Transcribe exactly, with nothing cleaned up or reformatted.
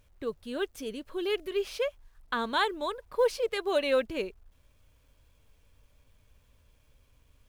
টোকিওর cherry ফুলের দৃশ্যে আমার মন খুশিতে ভরে ওঠে।